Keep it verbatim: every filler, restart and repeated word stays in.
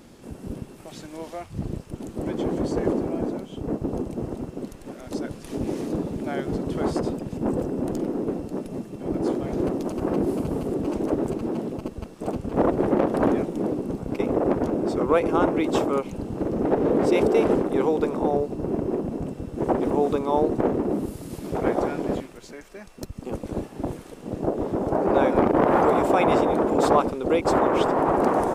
Crossing over, bridge of the safety risers. That's it. Now there's a twist. No, that's fine. Yeah. Okay, so right hand reach for safety. You're holding all. You're holding all. Right hand reaching for safety. Yeah. Now, what you find is you need to pull slack on the brakes first.